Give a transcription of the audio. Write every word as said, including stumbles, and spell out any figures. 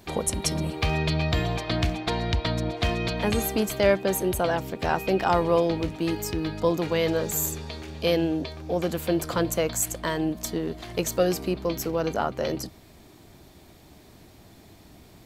important to me. As a speech therapist in South Africa, I think our role would be to build awareness in all the different contexts and to expose people to what is out there and to